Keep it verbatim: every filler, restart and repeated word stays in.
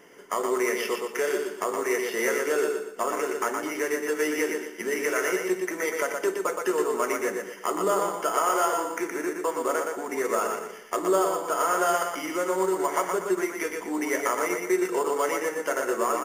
அவர்களுடைய சொற்கள், அவர்களுடைய செயல்கள், அவர்கள் அங்கீகரித்தவைகள், இவைகள் அனைத்துக்குமே கட்டுப்பட்டு ஒரு மனிதன் அல்லாஹ் தஆலாவுக்கு விருப்பம் வரக்கூடியவாறு, அல்லாஹ் தஆலா இவனோடு முஹப்பத் வைக்கக்கூடிய அமைப்பில் ஒரு மனிதன் தனது வாழ்க்கை